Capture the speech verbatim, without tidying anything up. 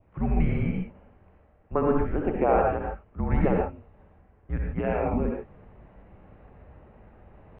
พรุ่งนี้มันวันหยุดราชการนะรู้หรือยังหยุดยาวเลย